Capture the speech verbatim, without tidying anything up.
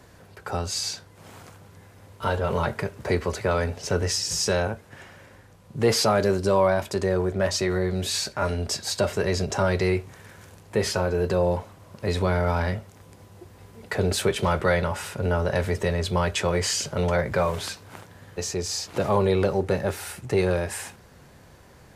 because I don't like people to go in. So this is, uh, this side of the door I have to deal with messy rooms and stuff that isn't tidy. This side of the door is where I can switch my brain off and know that everything is my choice and where it goes. This is the only little bit of the earth